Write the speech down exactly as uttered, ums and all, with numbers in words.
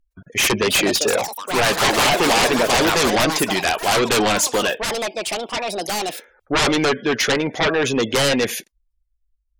should they choose to. Right, but why, why, why would they want to do that? Why would they want to split it? Well, I mean, they're, they're training partners, and again, if... Well, I mean, they're, they're training partners, and again, if